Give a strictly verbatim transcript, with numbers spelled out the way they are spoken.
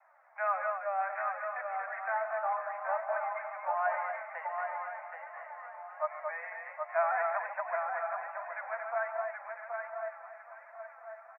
No, no, no, no, fifty-three thousand dollars. That's what you need to buy a station. Okay, okay, can we, can we, can we, can we, the website, the website.